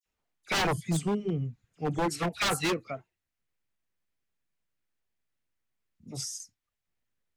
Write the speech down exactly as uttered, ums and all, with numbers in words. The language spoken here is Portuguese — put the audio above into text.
Cara, eu fiz um, um hamburguesão caseiro, cara. Nossa.